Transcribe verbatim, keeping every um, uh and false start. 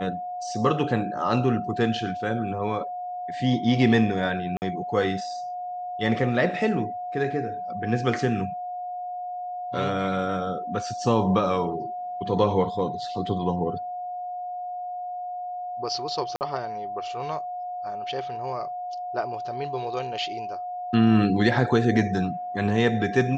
بس برضو كان عنده البوتنشال، فاهم ان هو في يجي منه يعني انه يبقى كويس. يعني كان لعيب حلو كده كده بالنسبه لسنه. مم. آه بس اتصاب بقى و... وتدهور خالص، حالته تدهورت. بس بص، هو بصراحة يعني برشلونة، أنا شايف إن هو لأ، مهتمين بموضوع الناشئين ده. امم ودي حاجه كويسه جدا، ان هي بتبني